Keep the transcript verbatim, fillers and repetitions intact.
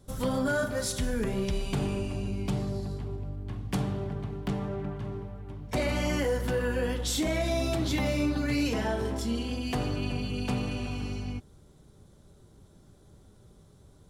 full of mysteries, ever-changing reality.